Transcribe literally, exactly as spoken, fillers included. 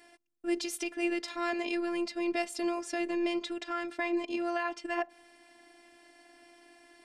logistically the time that you're willing to invest and also the mental time frame that you allow to that.